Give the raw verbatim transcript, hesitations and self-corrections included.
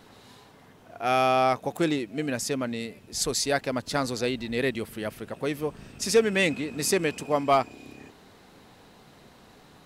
Uh, kwa kweli mimi nasema ni source yake ama chanzo zaidi ni Radio Free Africa. Kwa hivyo sisemi mengi, niseme tu kwamba